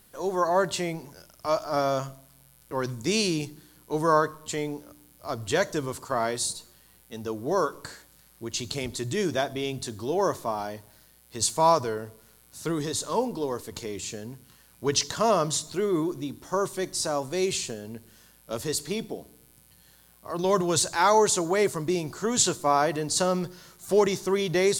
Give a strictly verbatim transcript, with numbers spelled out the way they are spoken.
overarching, uh, uh, or the overarching objective of Christ in the work which he came to do, that being to glorify his Father through his own glorification, which comes through the perfect salvation of his people. Our Lord was hours away from being crucified, and some forty-three days